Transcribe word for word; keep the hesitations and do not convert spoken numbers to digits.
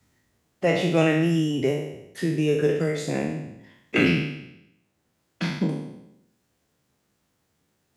that you're going to need to be a good person.